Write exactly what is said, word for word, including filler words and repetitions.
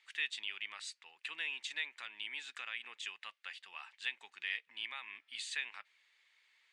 不定値によりますと、去年いちねんかんに自ら命を絶った人は全国でにまんせんはっぴゃく